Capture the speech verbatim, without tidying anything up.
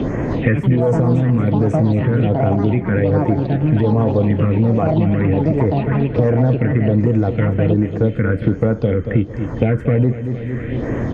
SP વસાવાના માર્ગદર્શન હેઠળ આ કામગીરી કરાઈ હતી, જેમાં વન વિભાગને બાતમી મળી હતી કે ખેરના પ્રતિબંધિત લાકડા ભરેલી ટ્રક રાજપીપળા તરફથી રાજપાડી